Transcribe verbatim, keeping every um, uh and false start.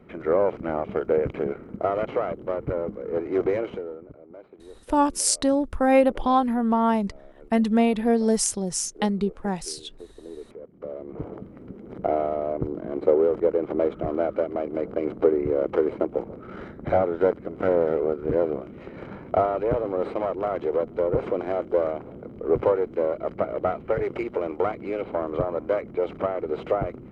Can draw off now for a day or two. Uh, that's right, but uh, you'll be interested in a message. Thoughts still preyed upon her mind and made her listless and depressed. Um, um, and so we'll get information on that. That might make things pretty uh, pretty simple. How does that compare with the other one? Uh, the other one was somewhat larger, but uh, this one had uh, reported uh, about thirty people in black uniforms on the deck just prior to the strike.